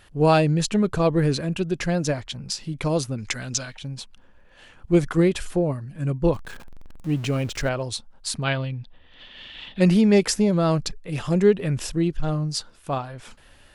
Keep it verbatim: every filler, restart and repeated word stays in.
Why, Mister Micawber has entered the transactions. He calls them transactions. With great form in a book, rejoined Traddles, smiling. And he makes the amount a hundred and three pounds five.